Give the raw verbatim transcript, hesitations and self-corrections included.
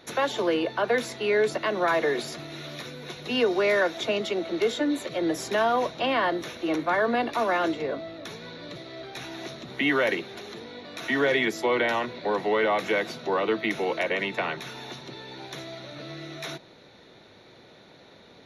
especially other skiers and riders. Be aware of changing conditions in the snow and the environment around you. Be ready. Be ready to slow down or avoid objects or other people at any time.